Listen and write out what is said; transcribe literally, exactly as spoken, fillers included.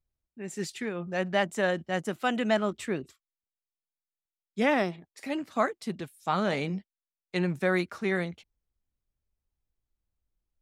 This is true. That that's a that's a fundamental truth. Yeah, it's kind of hard to define in a very clear and